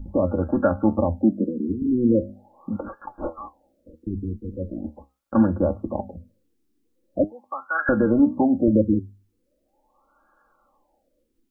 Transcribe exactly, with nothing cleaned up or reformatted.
Cu a trecut asupra tuturor. Am încheiat citatul. Acest pasaj a devenit punctul de plecare.